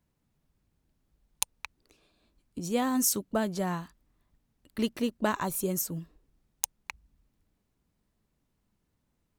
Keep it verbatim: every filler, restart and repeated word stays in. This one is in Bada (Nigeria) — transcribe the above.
Via so kpa ja klik-klik kpa asienso.